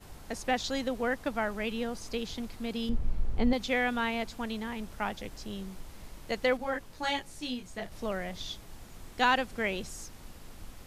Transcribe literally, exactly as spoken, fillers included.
especially the work of our radio station committee and the Jeremiah twenty-nine project team, that their work plants seeds that flourish. God of grace,